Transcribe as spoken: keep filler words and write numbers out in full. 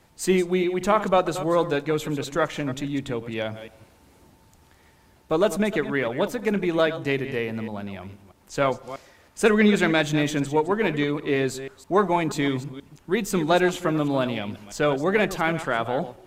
See, we, we talk about this world that goes from destruction to utopia. But let's make it real. What's it going to be like day to day in the millennium? So, instead we're going to use our imaginations. What we're going to do is we're going to read some letters from the millennium. So we're going to time travel